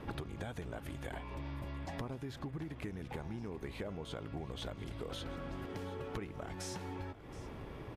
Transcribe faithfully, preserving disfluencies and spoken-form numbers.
oportunidad en la vida para descubrir que en el camino dejamos algunos amigos. Primax.